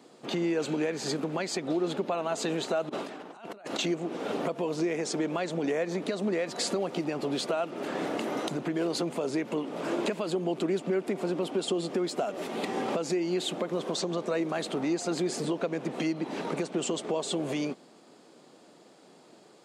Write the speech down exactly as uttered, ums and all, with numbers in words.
que as mulheres se sintam mais seguras e que o Paraná seja um estado atrativo para poder receber mais mulheres e que as mulheres que estão aqui dentro do estado, que primeiro nós temos que fazer, quer fazer um bom turismo, primeiro tem que fazer para as pessoas do teu estado. Fazer isso para que nós possamos atrair mais turistas e esse deslocamento de P I B, para que as pessoas possam vir